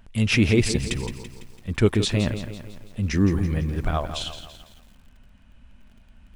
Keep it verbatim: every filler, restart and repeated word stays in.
And she hastened to him, and took his hand, and drew him into the palace.